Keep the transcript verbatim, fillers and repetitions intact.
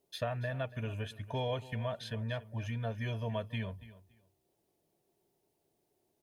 σαν ένα πυροσβεστικό όχημα σε μια κουζίνα δύο δωματίων.